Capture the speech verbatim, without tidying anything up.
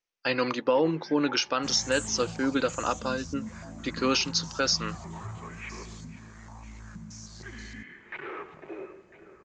Ein um die Baumkrone gespanntes Netz soll Vögel davon abhalten, die Kirschen zu fressen.